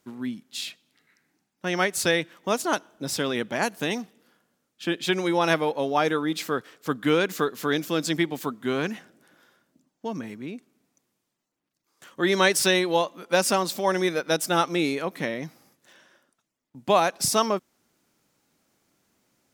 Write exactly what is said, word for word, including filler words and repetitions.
reach. Now you might say, well, that's not necessarily a bad thing. Shouldn't we want to have a, a wider reach for, for good, for, for influencing people for good? Well, maybe. Or you might say, well, that sounds foreign to me, that, that's not me. Okay. But some of